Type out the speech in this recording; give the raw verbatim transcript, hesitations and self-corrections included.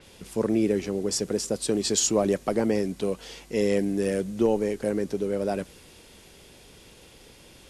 fornire, diciamo, queste prestazioni sessuali a pagamento, eh, dove chiaramente doveva dare